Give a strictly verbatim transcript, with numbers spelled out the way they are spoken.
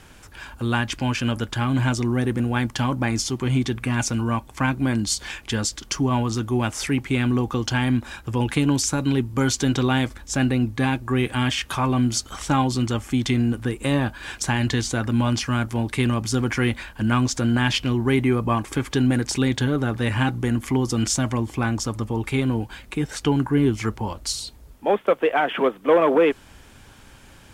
A large portion of the town has already been wiped out by superheated gas and rock fragments. Just two hours ago at three p m local time, the volcano suddenly burst into life, sending dark grey ash columns thousands of feet in the air. Scientists at the Montserrat Volcano Observatory announced on national radio about fifteen minutes later that there had been flows on several flanks of the volcano. Keith Stone Graves reports. Most of the ash was blown away.